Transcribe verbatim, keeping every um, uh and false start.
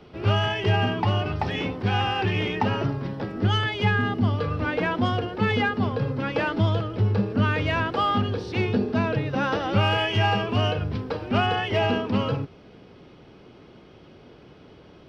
No hay amor sin caridad. No hay amor, no hay amor, no hay amor, no hay amor, no hay amor sin caridad. No hay amor, no hay amor.